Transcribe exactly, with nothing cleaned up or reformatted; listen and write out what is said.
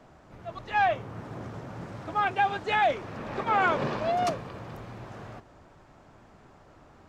Double J! Come on, Double J! Come on! Woo!